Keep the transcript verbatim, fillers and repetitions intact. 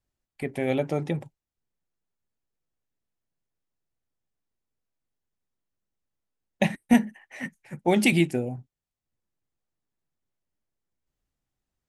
Que te duele todo el tiempo. Un chiquito.